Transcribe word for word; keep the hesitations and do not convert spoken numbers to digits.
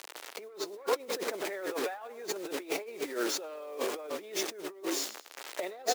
He was looking to compare the values and the behaviors of uh, these two groups, and as